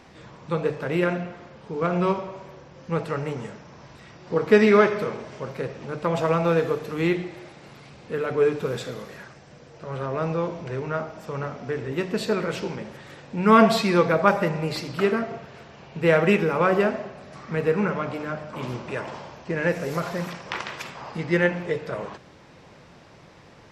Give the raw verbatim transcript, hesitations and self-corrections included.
donde estarían jugando nuestros niños. ¿Por qué digo esto? Porque no estamos hablando de construir el acueducto de Segovia, estamos hablando de una zona verde. Y este es el resumen. No han sido capaces ni siquiera de abrir la valla, meter una máquina y limpiar. Tienen esta imagen y tienen esta otra.